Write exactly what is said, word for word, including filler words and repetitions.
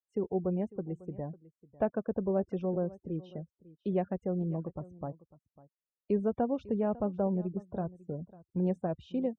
оба места для себя, так как это была тяжелая встреча, и я хотел немного поспать. Из-за того, что я опоздал на регистрацию, мне сообщили,